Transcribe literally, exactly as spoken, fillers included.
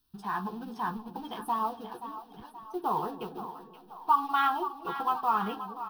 Chán bỗng dưng chán không biết tại sao ấy, thì cũng chết dở ấy, kiểu hoang mang ấy, kiểu không an toàn ấy.